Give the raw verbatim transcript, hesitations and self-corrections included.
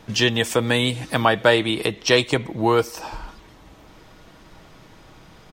Virginia for me and my baby at Jacob Worth.